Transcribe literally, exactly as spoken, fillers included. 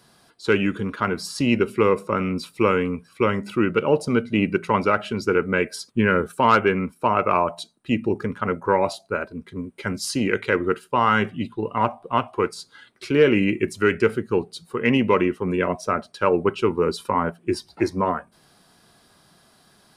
So you can kind of see the flow of funds flowing flowing through. But ultimately, the transactions that it makes, you know, five in, five out, people can kind of grasp that and can can see, okay, we've got five equal out, outputs. Clearly, it's very difficult for anybody from the outside to tell which of those five is, is mine.